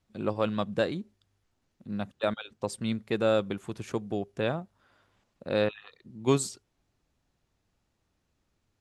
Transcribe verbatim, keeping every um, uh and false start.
اللي هو المبدئي، انك تعمل تصميم كده بالفوتوشوب وبتاع. آه، جزء